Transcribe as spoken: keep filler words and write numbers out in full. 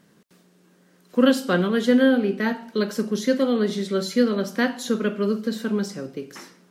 Correspon a la Generalitat l'execució de la legislació de l'Estat sobre productes farmacèutics.